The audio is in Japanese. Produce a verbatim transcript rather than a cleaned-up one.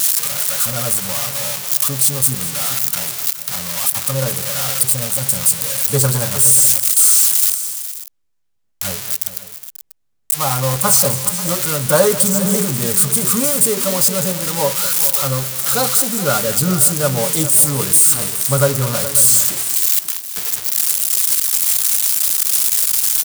人が必ずもうあの空気の水分が、はい、あの温められてから適正になっちゃいますので、べちゃべちゃになります。はい。まああの確かに唾液に見えるんで不衛生かもしれませんけども、あの暗くてくるのはあれは純粋なもう エイチツーオー です。はい。混ざりでもない。